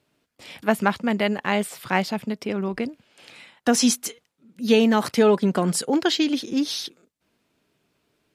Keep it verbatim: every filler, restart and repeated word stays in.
Was macht man denn als freischaffende Theologin? Das ist je nach Theologin ganz unterschiedlich. Ich